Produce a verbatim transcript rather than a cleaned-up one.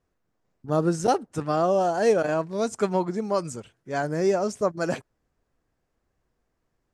ما بالظبط، ما هو ايوه، يا ماسكه موجودين منظر، يعني هي اصلا ملاك.